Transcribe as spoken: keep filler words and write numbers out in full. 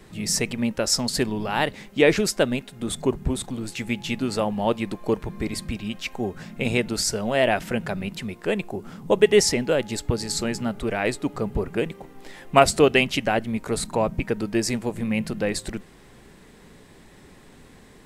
de segmentação celular e ajustamento dos corpúsculos divididos ao molde do corpo perispirítico em redução era francamente mecânico, obedecendo a disposições naturais do campo orgânico. Mas toda a entidade microscópica do desenvolvimento da estrutura